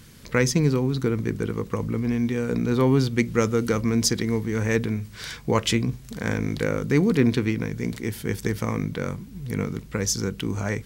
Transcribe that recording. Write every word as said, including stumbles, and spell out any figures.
Pricing is always going to be a bit of a problem in India, and there's always big brother government sitting over your head and watching, and uh, they would intervene, I think, if, if they found uh, you know, the prices are too high.